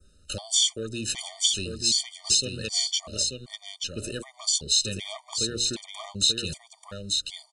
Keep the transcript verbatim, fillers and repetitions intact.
Trustworthy figures submit with every muscle standing clear through the brown skin.